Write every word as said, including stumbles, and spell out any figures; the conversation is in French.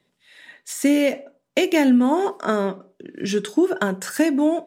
C'est également un, je trouve, un très bon